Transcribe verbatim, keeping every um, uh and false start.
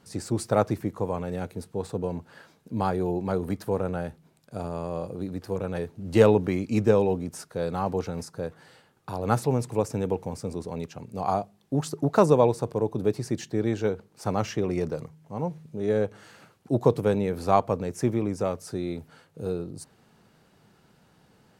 si sú stratifikované nejakým spôsobom, majú, majú vytvorené, uh, vytvorené deľby ideologické, náboženské, ale na Slovensku vlastne nebol konsenzus o ničom. No a už ukazovalo sa po roku dvetisícštyri, že sa našiel jeden. Áno, je ukotvenie v západnej civilizácii,